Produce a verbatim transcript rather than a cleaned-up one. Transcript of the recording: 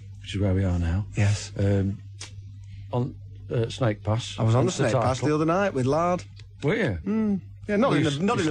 which is where we are now. Yes. Um, on uh, Snake Pass. I was on the Snake Pass the other night with Lard. Were you? Mm. Yeah, not in the not in